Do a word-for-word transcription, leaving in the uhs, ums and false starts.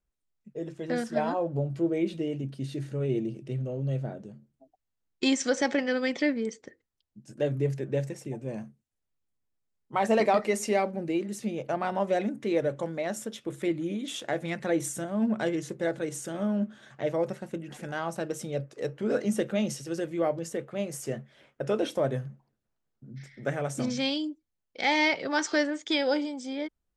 Ele fez esse Aham. álbum pro ex dele, que chifrou ele, e terminou o noivado. Isso você aprendeu numa entrevista. Deve, deve ter, deve ter sido, é. Mas é legal que esse álbum dele, assim, é uma novela inteira. Começa, tipo, feliz, aí vem a traição, aí ele supera a traição, aí volta a ficar feliz no final, sabe? Assim, é, é tudo em sequência. Se você viu o álbum em sequência, é toda a história da relação. Gente, é umas coisas que hoje em dia.